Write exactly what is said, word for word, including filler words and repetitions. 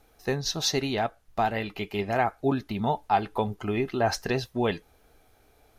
El ascenso sería para el que quedara último al concluir las tres vueltas.